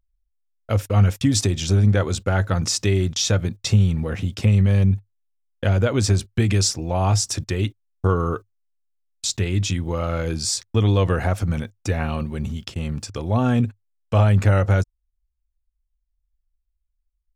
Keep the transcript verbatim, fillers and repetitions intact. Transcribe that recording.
on a few stages. I think that was back on stage seventeen where he came in. Uh, that was his biggest loss to date per stage. He was a little over half a minute down when he came to the line behind Carapaz.